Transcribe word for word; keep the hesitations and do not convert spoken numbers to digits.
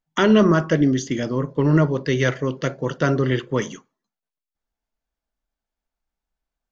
Ana mata al investigador con una botella rota cortándole el cuello.